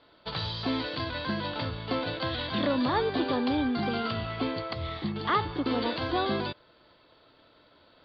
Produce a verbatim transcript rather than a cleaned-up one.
Románticamente a tu corazón.